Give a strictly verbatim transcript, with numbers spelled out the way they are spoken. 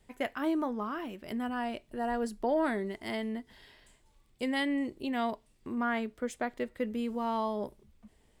that I am alive and that I that I was born. And and then, you know, my perspective could be, well,